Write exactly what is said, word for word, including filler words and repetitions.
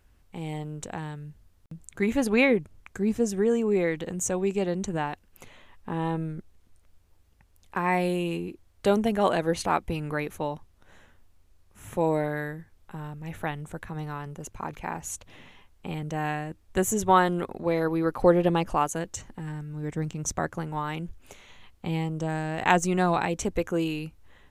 And um, grief is weird. Grief is really weird. And so we get into that. Um, I don't think I'll ever stop being grateful for uh, my friend for coming on this podcast. And uh, this is one where we recorded in my closet. Um, we were drinking sparkling wine. And uh, as you know, I typically